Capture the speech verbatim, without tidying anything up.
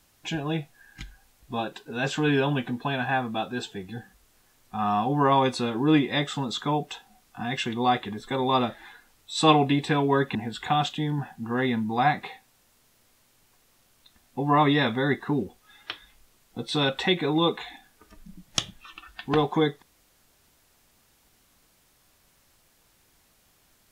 unfortunately. But that's really the only complaint I have about this figure. Uh, overall, it's a really excellent sculpt. I actually like it. It's got a lot of subtle detail work in his costume, gray and black. Overall, yeah, very cool. Let's uh, take a look real quick.